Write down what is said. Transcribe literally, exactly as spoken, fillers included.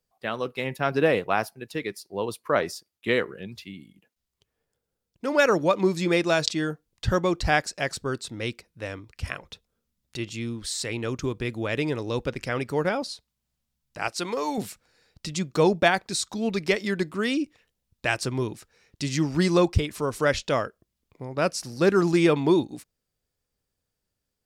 Download Game Time today. Last minute tickets, lowest price, guaranteed. No matter what moves you made last year, TurboTax experts make them count. Did you say no to a big wedding and elope at the county courthouse? That's a move. Did you go back to school to get your degree? That's a move. Did you relocate for a fresh start? Well, that's literally a move.